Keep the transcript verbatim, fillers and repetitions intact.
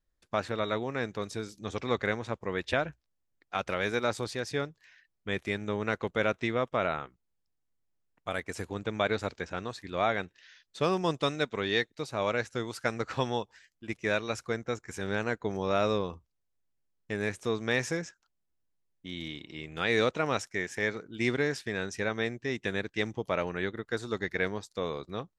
espacio a la laguna, entonces nosotros lo queremos aprovechar a través de la asociación, metiendo una cooperativa para, para que se junten varios artesanos y lo hagan. Son un montón de proyectos, ahora estoy buscando cómo liquidar las cuentas que se me han acomodado en estos meses y, y no hay de otra más que ser libres financieramente y tener tiempo para uno. Yo creo que eso es lo que queremos todos, ¿no?